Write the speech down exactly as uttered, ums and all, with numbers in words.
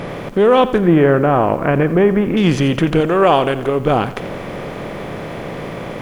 We're up in the air now, and it may be easy to turn around and go back.